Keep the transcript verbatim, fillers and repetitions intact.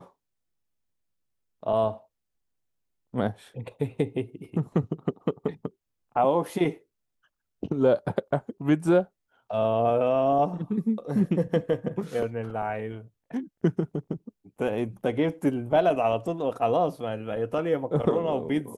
اه. ماشي. حواوشي. لا. بيتزا. اه. يا ابن اللعيبة. انت انت جبت البلد على طول، خلاص، ما يبقى ايطاليا مكرونة وبيتزا.